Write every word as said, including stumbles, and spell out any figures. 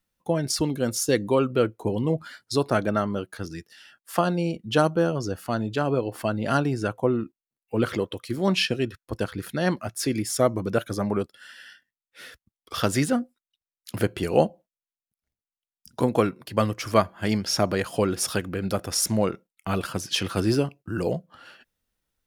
כהן, סונגרן, סג, גולדברג, קורנו, זאת ההגנה המרכזית. פאני ג'אבר זה פאני ג'אבר או פאני עלי, זה הכל הולך לאותו כיוון, שריד פותח לפניהם, אצילי סבא, בדרך כלל זה אמור להיות חזיזה ופירו. קודם כל קיבלנו תשובה, האם סבא יכול לשחק בעמדת השמאל על חז... של חזיזה? לא.